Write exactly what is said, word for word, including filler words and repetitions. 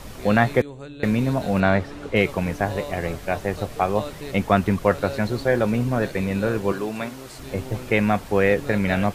Una vez que el mínimo, una vez eh, comienzas a registrarse esos pagos, en cuanto a importación sucede lo mismo, dependiendo del volumen, este esquema puede terminar no